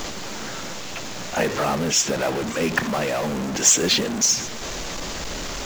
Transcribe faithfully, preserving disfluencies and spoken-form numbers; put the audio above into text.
I promised that I would make my own decisions.